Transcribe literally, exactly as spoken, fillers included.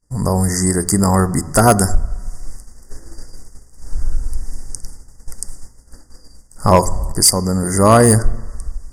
Vamos dar um giro aqui na orbitada. Ó, o pessoal dando joia.